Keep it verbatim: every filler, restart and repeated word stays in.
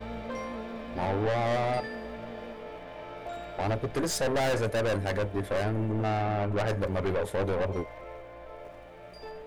ما هو انا كنت لسه والله عايز اتابع الحاجات دي، فاهم؟ الواحد لما بيبقى فاضي برضه